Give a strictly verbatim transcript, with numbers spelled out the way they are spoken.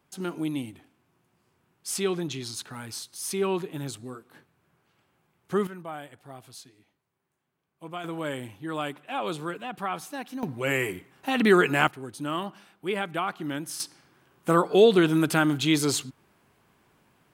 Testament we need, sealed in Jesus Christ, sealed in his work, proven by a prophecy. Oh, by the way, you're like, that was written, that prophecy, that, you know, way. It had to be written afterwards. No, we have documents that are older than the time of Jesus.